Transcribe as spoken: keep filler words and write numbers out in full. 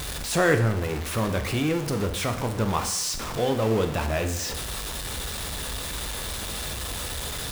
Certainly, from the keel to the truck of the mass, all the wood that is.